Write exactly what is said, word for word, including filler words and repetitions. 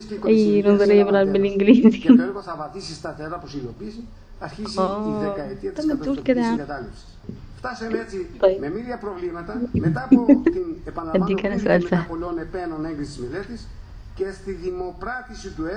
Y no debería hablar بالإنجليزي. Και το έργο θα βαδίσει σταθερά προς υλοποίηση, αρχίζει oh, η δεκαετία της καταστροφικής εγκατάλειψης. Φτάσαμε έτσι με μίλια προβλήματα μετά από την επαναλαμβάνω μεταπολών επένων έγκρισης μελέτης και στη δημοπράτηση του έργου.